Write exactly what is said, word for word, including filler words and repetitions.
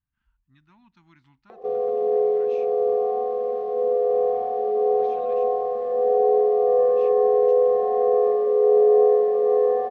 не дало того результата, на который мы рассчитывали.